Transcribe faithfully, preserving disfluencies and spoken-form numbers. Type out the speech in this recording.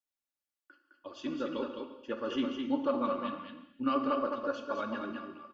Al cim de tot s'hi afegí, molt tardanament, una altra petita espadanya d'una.